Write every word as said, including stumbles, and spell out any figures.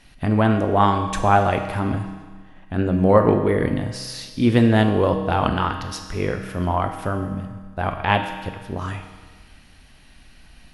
And when the long twilight cometh, and the mortal weariness, even then wilt thou not disappear from our firmament, thou advocate of life.